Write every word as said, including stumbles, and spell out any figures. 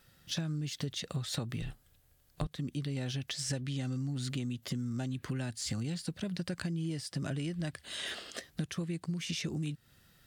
Trzeba myśleć o sobie, o tym, ile ja rzeczy zabijam mózgiem i tym manipulacją. Ja, to prawda, taka nie jestem, ale jednak no, człowiek musi się umieć